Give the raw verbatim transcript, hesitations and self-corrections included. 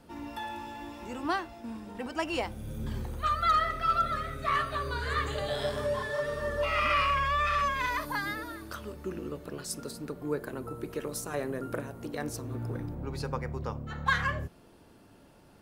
Di rumah hmm. ribut lagi ya? Mama, kamu siapa, Mama? Kalau dulu lo pernah sentuh-sentuh gue karena gue pikir lo sayang dan perhatian sama gue. Lo bisa pakai buto? Apaan?